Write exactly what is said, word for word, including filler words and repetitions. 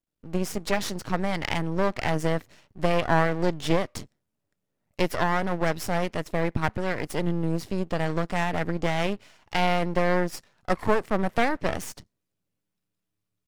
these suggestions come in and look as if they are legit. It's on a website that's very popular. It's in a news feed that I look at every day, and there's a quote from a therapist.